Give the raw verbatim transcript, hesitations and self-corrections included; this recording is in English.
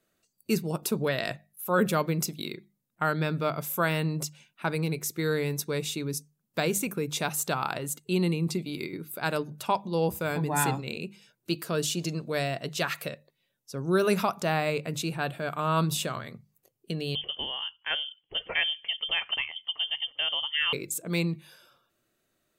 is what to wear for a job interview. I remember a friend having an experience where she was basically chastised in an interview at a top law firm oh, wow. in Sydney because she didn't wear a jacket. It's a really hot day and she had her arms showing in the I mean,